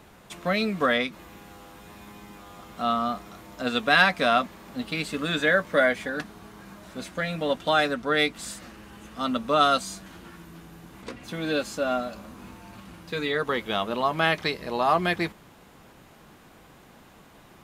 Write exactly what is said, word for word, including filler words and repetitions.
spring brake uh, as a backup in case you lose air pressure. The spring will apply the brakes on the bus through this uh, through the air brake valve. It'll automatically it'll automatically